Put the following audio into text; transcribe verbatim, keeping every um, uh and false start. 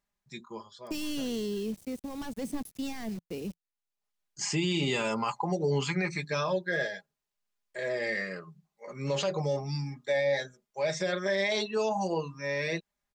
Sí, sí, es como más desafiante. Sí, y además como con un significado que, eh, no sé, como mm, de- puede ser de ellos o de